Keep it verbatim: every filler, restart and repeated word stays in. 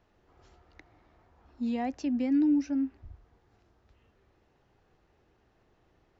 я тебе нужен